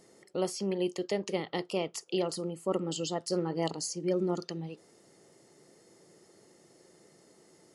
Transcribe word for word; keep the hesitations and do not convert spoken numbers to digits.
La similitud entre aquests i els uniformes usats en la Guerra Civil nord-americana.